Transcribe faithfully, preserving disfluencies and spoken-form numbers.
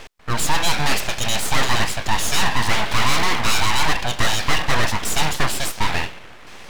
Els sodi agnòstic inicial de la situació es reencadena gairebé la totalitat de les accions del sistema.